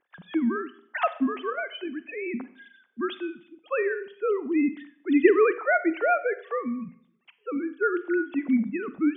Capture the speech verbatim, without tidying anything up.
consumers are actually retained versus players. So we, when you get really crappy traffic from some of these services, you can, you know, boost